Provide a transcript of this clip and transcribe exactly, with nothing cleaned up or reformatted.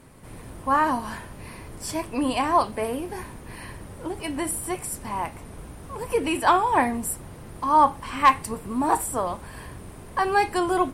Wow, check me out, babe. Look at this six-pack. Look at these arms, all packed with muscle. I'm like a little